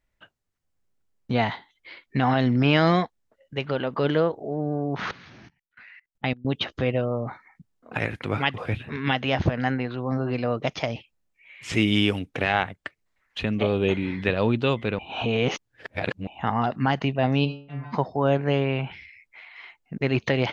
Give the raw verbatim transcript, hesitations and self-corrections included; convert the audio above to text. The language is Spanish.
Ya. No, el mío de Colo Colo, uff, hay muchos, pero A ver, tú vas a Ma- escoger. Matías Fernández, supongo que lo cachai. Sí, un crack. Siendo Eh, del, de la U y todo, pero Es, crack, no, Mati para mí, el mejor jugador de, de la historia.